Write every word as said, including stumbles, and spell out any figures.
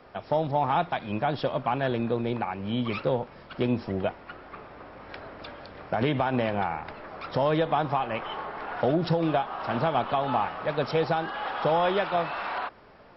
嗱，放放下突然間削一板咧，令到你難以亦都應付㗎。嗱，呢板靚啊！再一板發力，好衝㗎！陳生話夠埋一個車身，再一個。